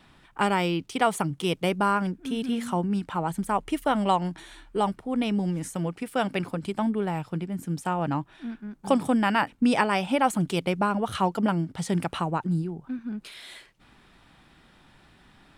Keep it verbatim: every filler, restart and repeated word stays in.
อะไรที่เราสังเกตได้บ้างที่ที่เขามีภาวะซึมเศร้าพี่เฟืองลองลองพูดในมุมอย่างสมมติพี่เฟืองเป็นคนที่ต้องดูแลคนที่เป็นซึมเศร้าอะเนาะคนคนนั้นอะมีอะไรให้เราสังเกตได้บ้างว่าเขากำลังเผชิญกับภาวะนี้อยู่